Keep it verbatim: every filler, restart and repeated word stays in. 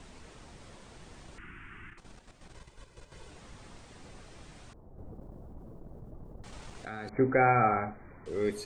à, Chuka à? Ừ,